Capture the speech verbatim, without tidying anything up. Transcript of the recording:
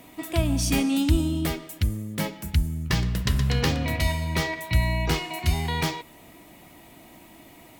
感谢你。